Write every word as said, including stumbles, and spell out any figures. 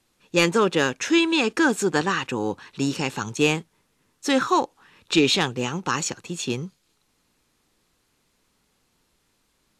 演奏者吹灭各自的蜡烛，离开房间，最后只剩两把小提琴。